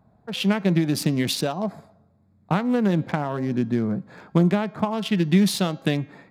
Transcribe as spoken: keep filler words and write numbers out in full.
First, you're not going to do this in yourself. I'm going to empower you to do it. When God calls you to do something,